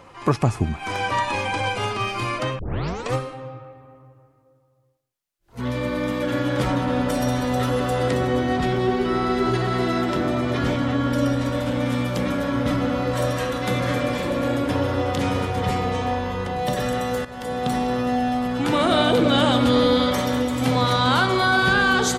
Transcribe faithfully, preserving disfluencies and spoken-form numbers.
Προσπαθούμε.